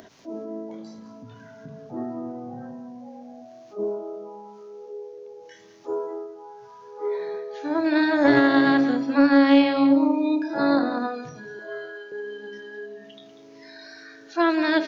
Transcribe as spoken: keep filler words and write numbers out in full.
From the laugh of my own comfort, from the